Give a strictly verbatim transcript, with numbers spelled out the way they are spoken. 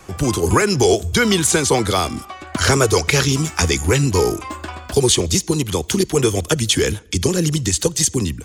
Poudre Rainbow, deux mille cinq cents grammes. Ramadan Karim avec Rainbow. Promotion disponible dans tous les points de vente habituels et dans la limite des stocks disponibles.